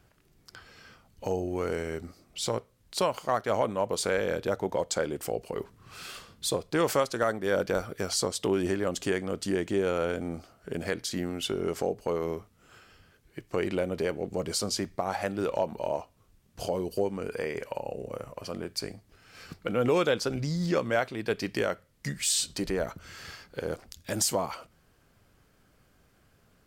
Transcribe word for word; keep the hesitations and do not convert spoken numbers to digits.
Og øh, så, så rakte jeg hånden op og sagde, at jeg kunne godt tage lidt forprøve. Så det var første gang, det er, at jeg, jeg så stod i Helligåndskirken og dirigerede en, en halv times øh, forprøve på et eller andet der, hvor, hvor det sådan set bare handlede om at prøve rummet af og, øh, og sådan lidt ting. Men man lod det altså lige og mærke lidt af det der gys, det der øh, ansvar.